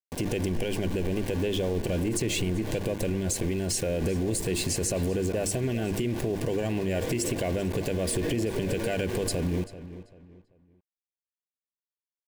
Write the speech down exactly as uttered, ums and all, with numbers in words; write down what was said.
din prejmeri devenite deja o tradiție și invit pe toată lumea să vină să deguste și să savureze. De asemenea, în timpul programului artistic avem câteva surprize, printre care poți să